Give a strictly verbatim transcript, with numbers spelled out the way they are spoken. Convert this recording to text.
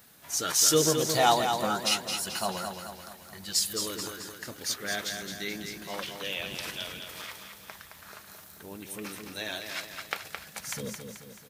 It's a silver metallic birch is the color. And just fill in a couple scratches and dings and call it a day. Go any further than that.